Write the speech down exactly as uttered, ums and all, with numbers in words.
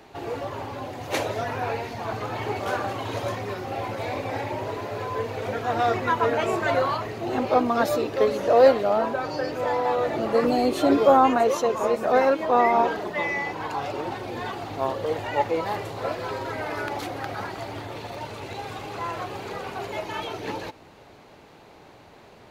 Yan po mga sacred oil, oh. Donation po, may sacred oil po. Okay, okay na.